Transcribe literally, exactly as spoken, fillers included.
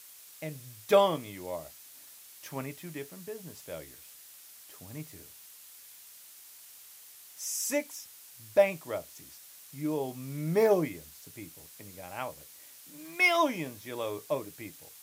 and dumb you are. twenty-two different business failures. twenty-two. Six bankruptcies. You owe millions to people, and you got out of it. Millions you owe to people,